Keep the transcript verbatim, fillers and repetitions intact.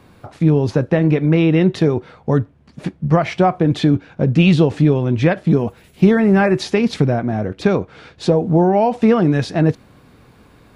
fuels that then get made into or f brushed up into a diesel fuel and jet fuel here in the United States for that matter too. So we're all feeling this, and it's